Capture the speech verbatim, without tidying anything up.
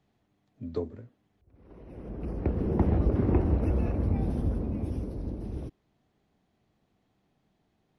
Добре.